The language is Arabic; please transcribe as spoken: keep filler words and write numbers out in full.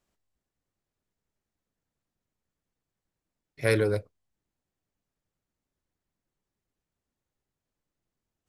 حلو ده.